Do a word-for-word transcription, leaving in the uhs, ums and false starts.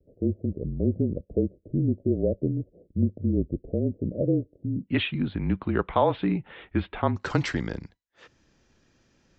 recent emerging approach to nuclear weapons, nuclear deterrence, and other key issues in nuclear policy is Tom Countryman.